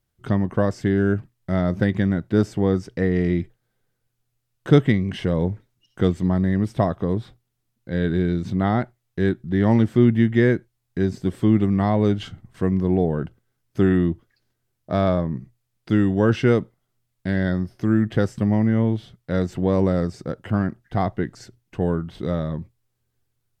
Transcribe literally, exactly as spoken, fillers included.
come across here uh, thinking that this was a cooking show because my name is Tacos. It is not. It the only food you get is the food of knowledge from the Lord through um, through worship and through testimonials, as well as uh, current topics towards uh,